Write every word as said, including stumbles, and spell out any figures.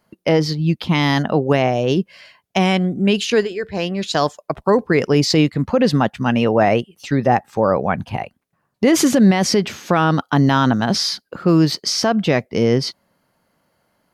as you can away, and make sure that you're paying yourself appropriately so you can put as much money away through that four oh one k. This is a message from Anonymous, whose subject is,